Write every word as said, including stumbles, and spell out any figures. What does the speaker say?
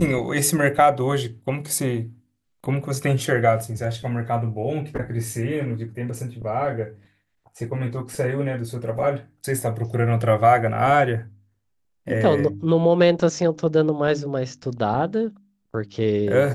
o- esse mercado hoje, como que você, como que você tem enxergado, assim? Você acha que é um mercado bom, que está crescendo, que tem bastante vaga? Você comentou que saiu, né, do seu trabalho. Você está procurando outra vaga na área? Então, no, É, no momento, assim, eu tô dando mais uma estudada, porque